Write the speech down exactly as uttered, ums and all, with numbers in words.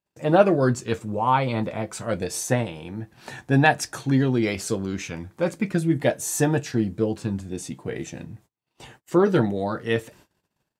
In other words, if y and x are the same, then that's clearly a solution. That's because we've got symmetry built into this equation. Furthermore, if